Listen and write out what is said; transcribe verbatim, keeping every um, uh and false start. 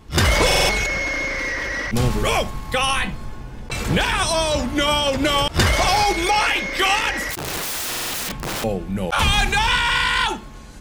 Oh, God! No! Oh, no, no! Oh, my God! Oh, no. Oh, no!